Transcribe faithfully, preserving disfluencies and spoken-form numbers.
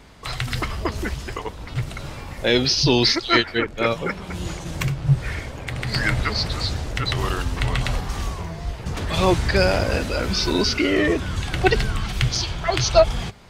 I am so scared right now. Just, just, just order a new one. Oh god, I'm so scared. What is this? Stuff?